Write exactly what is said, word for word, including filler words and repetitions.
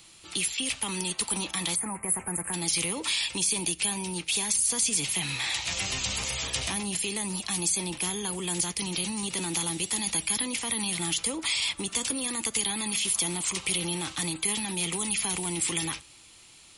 Ifiry tamin'ny tokony andraisana ho mpiasa-panjakana azy ireo ny syndicat-ny mpiasa six F M. Any ivelany any Senegal olon-jato indray ny nidina an-dalambe tany Dakar ny farany herinandro teo mitaky ny anatanterahana ny fifidianana filoham-pirenena any an-toerana mialoha ny faharoan'ny volana